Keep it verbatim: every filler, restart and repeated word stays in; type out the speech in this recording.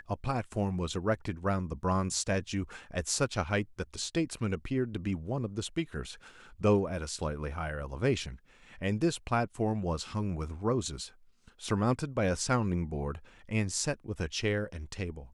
A platform was erected round the bronze statue at such a height that the statesman appeared to be one of the speakers, though at a slightly higher elevation, and this platform was hung with roses, surmounted by a sounding board, and set with a chair and table.